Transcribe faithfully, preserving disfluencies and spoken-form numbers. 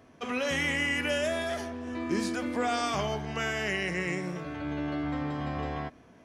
Lady is the proud man.